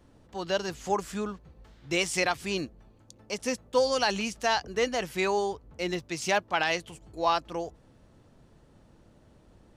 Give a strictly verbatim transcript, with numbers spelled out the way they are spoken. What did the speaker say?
poder de Force Fuel de Seraphine. Esta es toda la lista de nerfeo en especial para estos cuatro